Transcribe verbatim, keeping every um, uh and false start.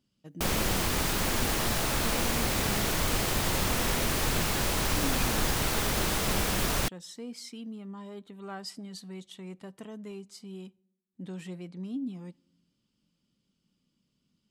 Часи сім'ї мають власні звичаї та традиції, дуже відмінні